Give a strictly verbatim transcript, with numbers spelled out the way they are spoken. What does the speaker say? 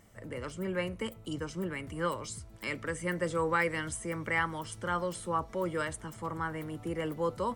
de dos mil veinte y dos mil veintidós. El presidente Joe Biden siempre ha mostrado su apoyo a esta forma de emitir el voto